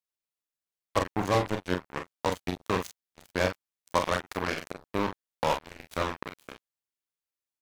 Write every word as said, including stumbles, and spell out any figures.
Per posar uns exemples, els pintors Josep Ferran Cabrera i Cantor, Pol i Isabel Mercè.